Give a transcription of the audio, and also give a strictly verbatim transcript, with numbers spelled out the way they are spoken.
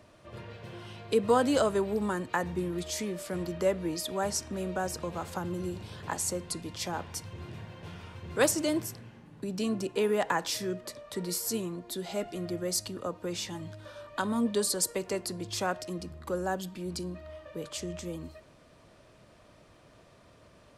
A body of a woman had been retrieved from the debris whilst members of her family are said to be trapped. Residents within the area are trooped to the scene to help in the rescue operation. Among those suspected to be trapped in the collapsed building were children.